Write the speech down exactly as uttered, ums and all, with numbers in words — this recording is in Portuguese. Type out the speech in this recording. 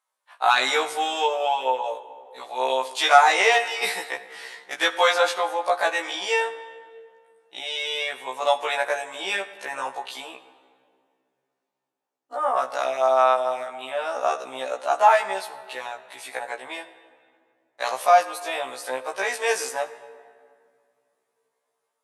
Aí eu vou, eu vou tirar ele e depois eu acho que eu vou pra academia e vou, vou dar um pulinho na academia, treinar um pouquinho. Não, a da minha, a minha, a Dai mesmo, que, é, que fica na academia. Ela faz meus treinos, meus treinos pra três meses, né?